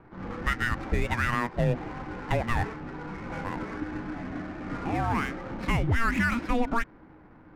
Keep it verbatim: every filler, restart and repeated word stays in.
fyra, sju, fyra. Alright, so we are here to celebrate